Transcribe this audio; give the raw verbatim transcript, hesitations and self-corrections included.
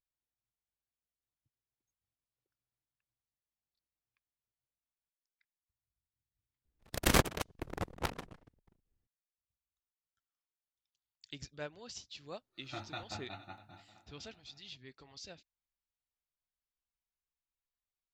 Ex- bah moi aussi, tu vois. Et justement, c'est c'est pour ça que je me suis dit, je vais commencer à